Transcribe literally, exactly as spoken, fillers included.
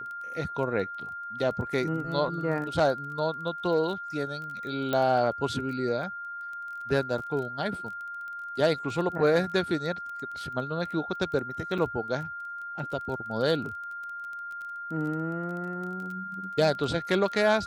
Es correcto, ya, porque mm, no, yeah. o sea, no, no todos tienen la posibilidad de andar con un iPhone. Ya, incluso lo yeah. puedes definir, que, si mal no me equivoco, te permite que lo pongas hasta por modelo. Mm. Ya, entonces, ¿qué es lo que hace?